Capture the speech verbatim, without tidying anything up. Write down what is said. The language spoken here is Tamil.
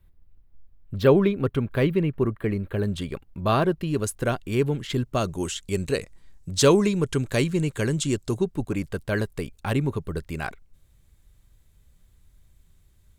ஜவுளி மற்றும் கைவினைப் பொருட்களின் களஞ்சியம் பாரதிய வஸ்திரா ஏவம் ஷில்பா கோஷ் என்ற ஜவுளி மற்றும் கைவினை களஞ்சியத் தொகுப்பு குறித்த தளத்தை அறிமுகப்படுத்தினார்.